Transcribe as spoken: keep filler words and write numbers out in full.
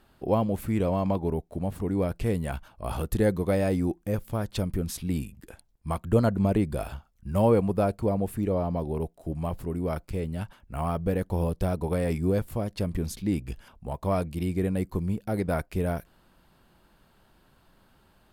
wa mũbira wa magũrũ kuma bũrũri wa Kenya wahotire ngoga ya UEFA Champions League. McDonald Mariga nowe mũthaki wa mũbira wa magũrũ kuma bũrũri wa Kenya na wa mbere kũhota ngoga ya UEFA Champions League mwaka wa ngiri igĩrĩ na ikũmi agĩthakĩra